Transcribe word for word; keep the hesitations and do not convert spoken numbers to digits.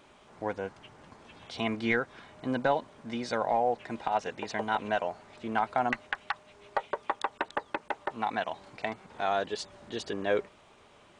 or the cam gear in the belt, these are all composite. These are not metal. If you knock on them, not metal. Okay, uh, just just a note.